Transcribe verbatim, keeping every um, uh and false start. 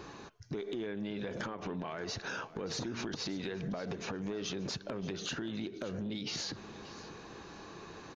The Ioannina Compromise was superseded by the provisions of the Treaty of Nice.